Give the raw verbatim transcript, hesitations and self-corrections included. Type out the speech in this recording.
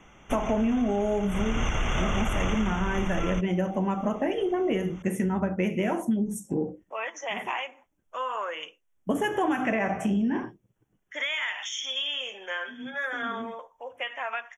só come um ovo, não consegue mais, aí é melhor tomar proteína mesmo, porque senão vai perder os músculos. Pois é. Aí, oi. Você toma creatina? Creatina? Não, porque tava